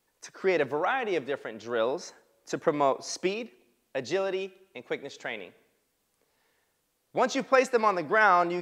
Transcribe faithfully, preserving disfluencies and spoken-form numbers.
to create a variety of different drills to promote speed, agility, and quickness training. Once you place them on the ground, you